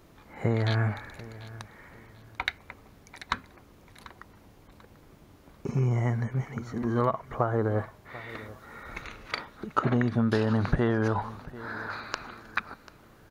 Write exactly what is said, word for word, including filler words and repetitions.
thì yeah, there's a lot of play there. It could even be an Imperial.